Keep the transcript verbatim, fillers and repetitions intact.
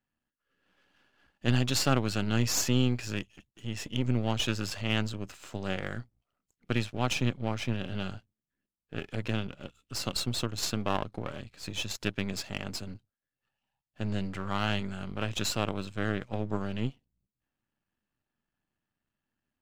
And I just thought it was a nice scene because he, he even washes his hands with flair, but he's washing it, washing it in a, again, a, some sort of symbolic way because he's just dipping his hands in and then drying them. But I just thought it was very Oberon-y.